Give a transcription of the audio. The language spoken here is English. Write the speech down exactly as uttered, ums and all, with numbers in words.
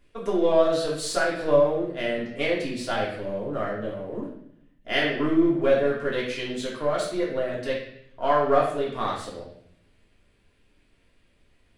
The laws of cyclone and anticyclone are known, and rude weather predictions across the Atlantic are roughly possible.